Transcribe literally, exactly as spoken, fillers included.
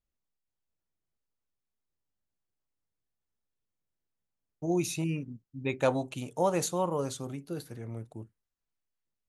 Uy, sí, de Kabuki. O de zorro, de zorrito estaría muy cool.